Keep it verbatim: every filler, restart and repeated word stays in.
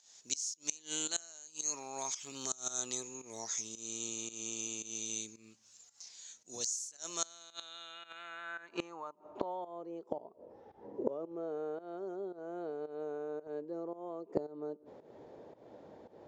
Bismillahirrahmanirrahim. Was-samaa'i wat-tariq wa ma adraka mat